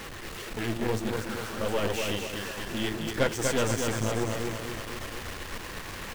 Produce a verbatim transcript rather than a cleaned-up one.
полугрозных товарищей, и как это связано с технологией.